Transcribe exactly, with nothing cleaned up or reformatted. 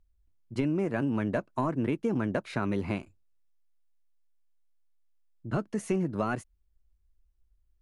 जिनमें रंग मंडप और नृत्य मंडप शामिल हैं। भक्त सिंह द्वार